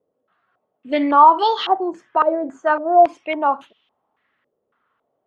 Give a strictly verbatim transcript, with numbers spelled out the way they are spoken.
The novel has inspired several spin-off films.